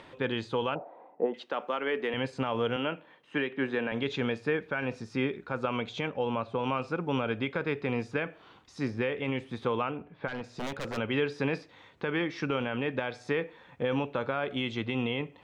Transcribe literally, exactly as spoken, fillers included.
derecesi olan e, kitaplar ve deneme sınavlarının sürekli üzerinden geçilmesi fen lisesi kazanmak için olmazsa olmazdır. Bunlara dikkat ettiğinizde siz de en üst lise olan fen lisesini kazanabilirsiniz. Tabii şu da önemli, dersi e, mutlaka iyice dinleyin.